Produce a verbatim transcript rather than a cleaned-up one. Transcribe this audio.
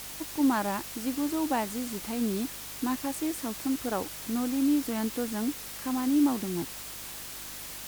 सुकुमारआ जिगुजौ बाजि जिथाइनि माखासे सावथुनफोराव नलिनी जयन्तजों खामानि मावदोंमोन।